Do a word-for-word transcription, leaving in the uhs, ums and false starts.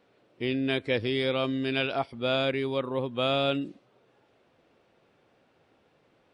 إن كثيرا من الأحبار والرهبان